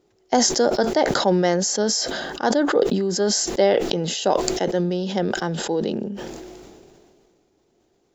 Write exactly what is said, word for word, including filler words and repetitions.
As the attack commences, other road users stare in shock at the mayhem unfolding.